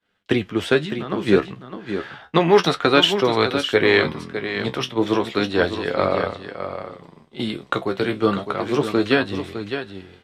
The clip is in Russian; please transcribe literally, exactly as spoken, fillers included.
три плюс один, ну, верно. Ну, верно. Ну, можно сказать, ну, что можно это, сказать, скорее, что это скорее не то чтобы взрослые дяди, а, а и какой-то ребенок, какой-то а взрослые дяди. Взрослые дяди